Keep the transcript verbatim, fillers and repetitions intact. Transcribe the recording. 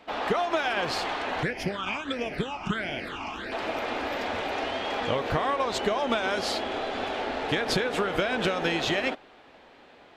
Gomez hits one onto the bullpen. So Carlos Gomez gets his revenge on these Yankees.